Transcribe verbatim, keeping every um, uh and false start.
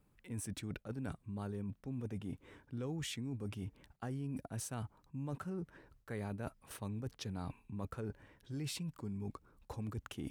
Institute ꯑꯗꯨꯅ ꯃꯥꯂꯦꯝ ꯄꯨꯝꯕꯗꯒꯤ ꯂꯧꯎ-ꯁꯤꯡꯎꯕꯒꯤ ꯑꯏꯪ-ꯑꯁꯥ ꯃꯈꯜ ꯀꯌꯥꯗ ꯐꯪꯕ ꯆꯅꯥ ꯃꯈꯜ ꯂꯤꯁꯤꯡ ꯀꯨꯟꯃꯨꯛ ꯈꯣꯝꯒꯠꯈꯤ꯫